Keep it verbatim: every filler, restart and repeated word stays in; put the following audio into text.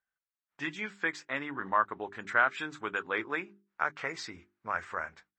Did you fix any remarkable contraptions with it lately? Ah, Casey, my friend,